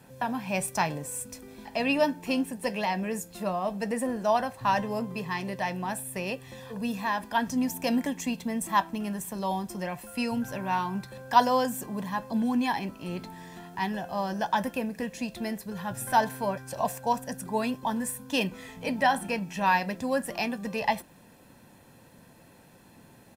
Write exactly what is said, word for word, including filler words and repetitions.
I'm a hairstylist. Everyone thinks it's a glamorous job, but there's a lot of hard work behind it, I must say. We have continuous chemical treatments happening in the salon, so there are fumes around. Colors would have ammonia in it, and uh, the other chemical treatments will have sulfur. So of course it's going on the skin. It does get dry, but towards the end of the day, I